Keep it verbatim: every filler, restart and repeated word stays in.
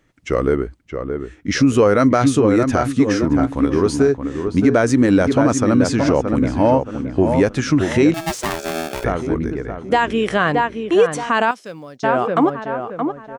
جالبه جالبه ایشون ظاهرا بحث رو با یه تفکیک شروع میکنه، درسته؟ میگه بعضی ملت‌ها مثلا مثل ژاپنی‌ها هویتشون خیلی تغییر گرفته. دقیقاً این طرف ماجرا. اما